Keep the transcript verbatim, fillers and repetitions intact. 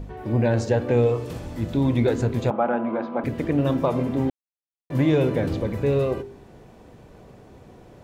penggunaan senjata itu juga satu cabaran juga sebab kita kena nampak benda tu real kan, sebab kita